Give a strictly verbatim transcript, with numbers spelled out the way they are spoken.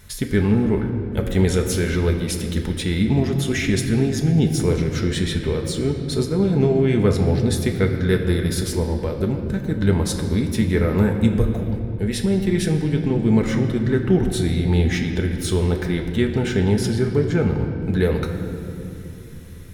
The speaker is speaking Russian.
Второстепенную роль. Оптимизация же логистики путей может существенно изменить сложившуюся ситуацию, создавая новые возможности как для Дели с Исламабадом, так и для Москвы, Тегерана и Баку. Весьма интересен будет новый маршрут и для Турции, имеющий традиционно крепкие отношения с Азербайджаном. Для Анкары